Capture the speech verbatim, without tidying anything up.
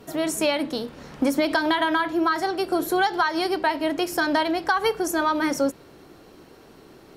तस्वीर शेयर की जिसमें कंगना रनौत हिमाचल की खूबसूरत वादियों की प्राकृतिक सौंदर्य में काफी खुशनुमा महसूस